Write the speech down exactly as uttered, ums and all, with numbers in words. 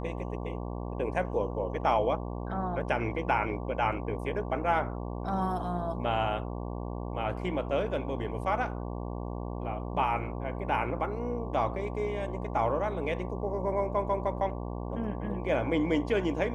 cái cái cái, cái, cái tường thép của của cái tàu á, ờ. nó chặn cái đạn của đạn từ phía Đức bắn ra. Ờ, ờ. mà mà khi mà tới gần bờ biển một phát á là bàn cái đạn nó bắn vào cái cái những cái tàu đó, đó là nghe tiếng con con con con con con con con. Ừ, ừ. Nghĩa là mình mình chưa nhìn thấy